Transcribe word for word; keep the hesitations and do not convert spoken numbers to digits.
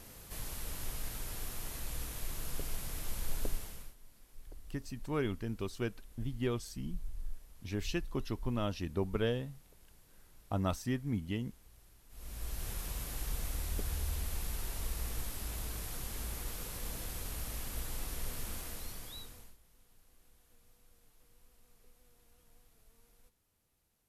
Keď si tvoril tento svet, videl si, že všetko, čo konáš, je dobré a na siedmy deň